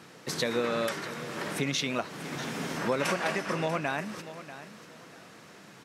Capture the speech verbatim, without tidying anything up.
secara finishing lah. Walaupun ada permohonan